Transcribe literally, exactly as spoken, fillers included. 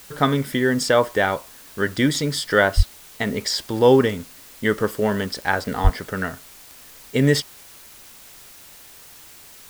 overcoming fear and self-doubt, reducing stress, and exploding your performance as an entrepreneur. In this